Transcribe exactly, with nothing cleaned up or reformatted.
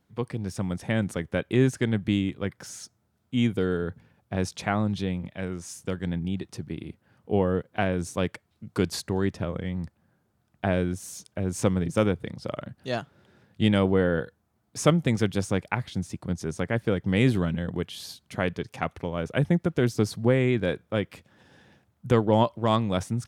book into someone's hands, like that is going to be like either as challenging as they're going to need it to be, or as like good storytelling as as some of these other things are. Yeah. You know, where some things are just like action sequences. Like I feel like Maze Runner, which tried to capitalize. I think that there's this way that like the wrong, wrong lessons